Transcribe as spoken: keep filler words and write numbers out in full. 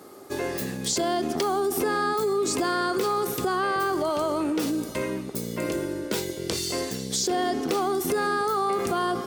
Všetko sa už dávno stalo, všetko sa opakuje.